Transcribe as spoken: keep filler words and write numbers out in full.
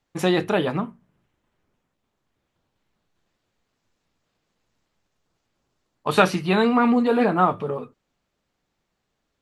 Seis estrellas, ¿no? O sea, si tienen más mundiales ganados, pero